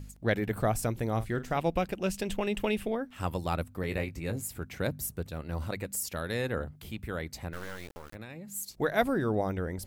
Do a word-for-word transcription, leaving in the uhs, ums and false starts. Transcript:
Ready to cross something off your travel bucket list in twenty twenty-four? Have a lot of great ideas for trips, but don't know how to get started or keep your itinerary organized? Wherever you're wandering,